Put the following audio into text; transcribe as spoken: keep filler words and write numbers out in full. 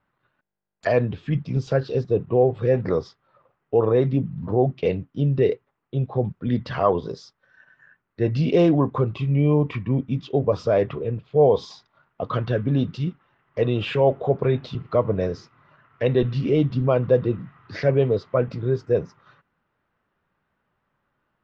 and fittings such as the door handles already broken in the incomplete houses. The D A will continue to do its oversight to enforce accountability and ensure cooperative governance, and the D A demands that the Hlabea municipality residents